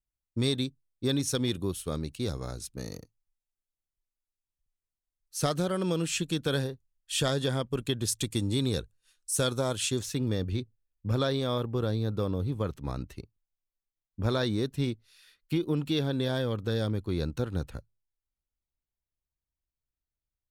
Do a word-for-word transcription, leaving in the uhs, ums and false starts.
میری یعنی سمیر گوسوامی کی آواز میں۔ سادھارن منشیہ کی طرح شاہجہاں پور کے ڈسٹرکٹ انجینئر سردار شیو سنگھ میں بھی بھلائیاں اور برائیاں دونوں ہی ورتمان تھیں۔ بھلائی یہ تھی کہ ان کے یہاں نیائے اور دیا میں کوئی انتر نہ تھا۔